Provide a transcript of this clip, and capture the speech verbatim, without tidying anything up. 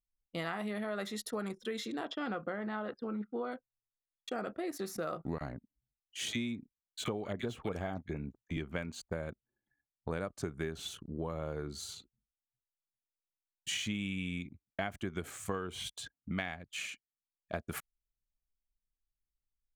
And I hear her like she's twenty-three. She's not trying to burn out at twenty-four. She's trying to pace herself. Right. She, so I guess what happened, the events that led up to this was she, after the first match at the